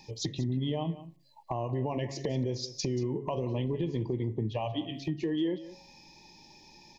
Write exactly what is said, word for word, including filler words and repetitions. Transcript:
the community on. Uh, we want to expand this to other languages, including Punjabi, in future years.